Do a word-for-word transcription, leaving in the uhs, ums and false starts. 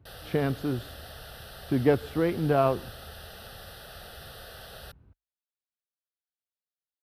chances to get straightened out.